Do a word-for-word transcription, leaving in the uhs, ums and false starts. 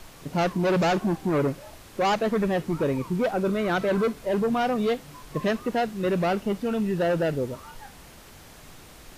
साथ मेरे बाल खींच नहीं हो रहे, तो आप ऐसे डिफेंस नहीं करेंगे, ठीक है। अगर मैं यहाँ पे एल्बो एल्बो मार रहा हूँ, ये डिफेंस के साथ मेरे बाल खींच रहे, मुझे ज्यादा दर्द होगा।